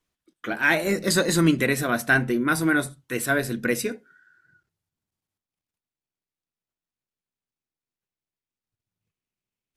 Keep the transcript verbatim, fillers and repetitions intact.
Cla- Ah, e- eso, eso me interesa bastante. ¿Y más o menos te sabes el precio?